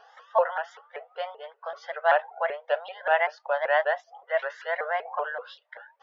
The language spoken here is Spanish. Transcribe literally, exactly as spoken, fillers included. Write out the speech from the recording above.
formas y pretenden conservar cuarenta mil varas cuadradas de reserva ecológica.